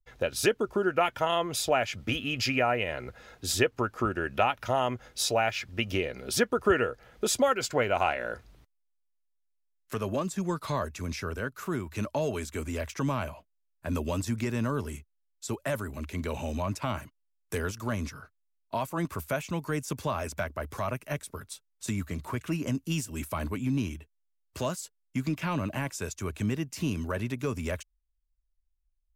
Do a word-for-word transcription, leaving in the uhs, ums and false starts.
That's ZipRecruiter.com slash B E G I N. ZipRecruiter.com slash begin. ZipRecruiter, the smartest way to hire. For the ones who work hard to ensure their crew can always go the extra mile, and the ones who get in early so everyone can go home on time, there's Grainger, offering professional-grade supplies backed by product experts so you can quickly and easily find what you need. Plus, you can count on access to a committed team ready to go the extra